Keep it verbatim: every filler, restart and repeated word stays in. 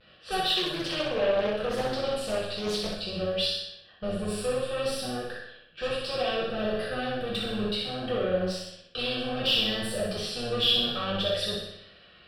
Such is the terror that presented itself to the spectators, as the sulphurous smoke, drifted out by the current between the two doors, gave them a chance of distinguishing objects with